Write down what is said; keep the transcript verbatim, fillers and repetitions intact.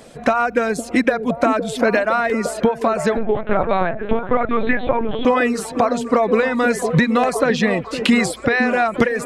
Deputadas e deputados federais por fazer um bom trabalho, por produzir soluções para os problemas de nossa gente, que espera